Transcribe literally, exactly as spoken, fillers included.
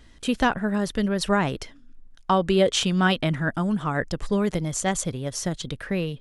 She thought her husband was right, albeit she might in her own heart deplore the necessity of such a decree.